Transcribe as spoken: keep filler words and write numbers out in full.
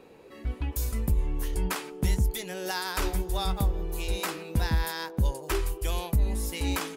There's been a lot of walking by. Oh, don't say